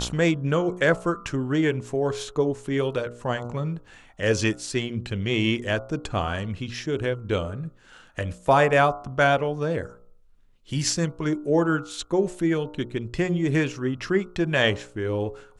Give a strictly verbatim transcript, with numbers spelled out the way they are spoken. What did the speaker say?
made no effort to reinforce Schofield at Franklin, as it seemed to me at the time he should have done, and fight out the battle there. He simply ordered Schofield to continue his retreat to Nashville